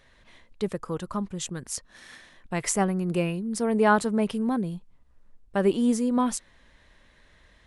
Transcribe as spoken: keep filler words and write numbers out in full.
difficult accomplishments, by excelling in games or in the art of making money, by the easy mastery